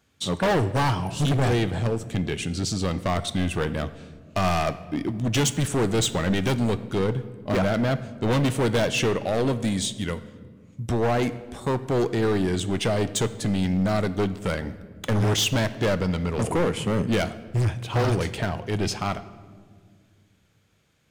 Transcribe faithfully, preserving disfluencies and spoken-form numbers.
Okay. Oh, wow. Heat wave health conditions. This is on Fox News right now. Uh, just before this one, I mean, it doesn't look good on yeah. that map. The one before that showed all of these, you know, bright purple areas, which I took to mean not a good thing, and we're smack dab in the middle. Of course, right? Yeah. Yeah, it's hot. Holy cow, it is hot.